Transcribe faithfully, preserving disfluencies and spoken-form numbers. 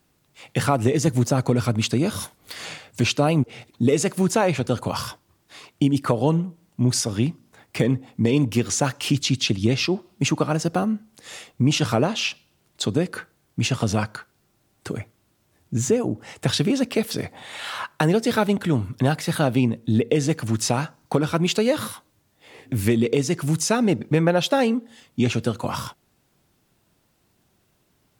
אחד, לאיזה קבוצה כל אחד משתייך, ושתיים, לאיזה קבוצה יש יותר כוח. עם עיקרון מוסרי, כן, מעין גרסה קיצ'ית של ישו, מישהו קרא לזה פעם, מי שחלש, צודק, מי שחזק, טועה. זהו, תחשבי איזה כיף זה. אני לא צריך להבין כלום, אני רק צריך להבין לאיזה קבוצה כל אחד משתייך, ולאיזה קבוצה בין השתיים יש יותר כוח.